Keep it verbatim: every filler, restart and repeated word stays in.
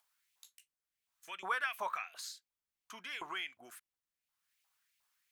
For the weather forecast, today rain go